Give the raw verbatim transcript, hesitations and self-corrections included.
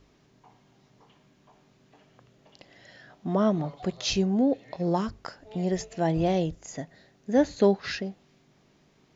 мама почему лак не растворяется засохший